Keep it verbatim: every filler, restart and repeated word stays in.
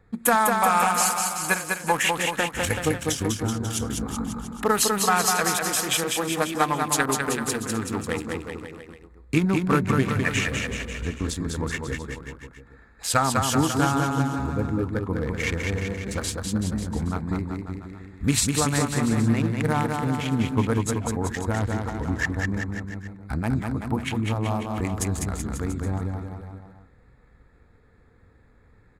Prosím vás, abyste se šel podívat na mou dceru princeznu Zubejdu. Inu, proč bych nešel, řekl si zmožně. Sám sultán vedl takové šeře zasazené komnaty, vystlané těmi nejkrásnějšími koberci a polštáři a poduškami a na nich odpočívala princezna Zubejda.